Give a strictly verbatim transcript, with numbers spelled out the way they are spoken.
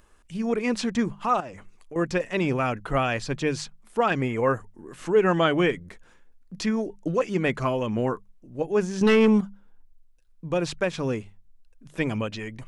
he would answer to "Hi," or to any loud cry such as "Fry me," or "Fritter my wig," to "What you may call him," or "What was his name?" but especially "Thingamajig."